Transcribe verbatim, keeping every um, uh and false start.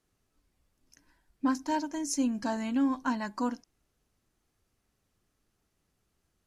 Más tarde se encadenó a la corte.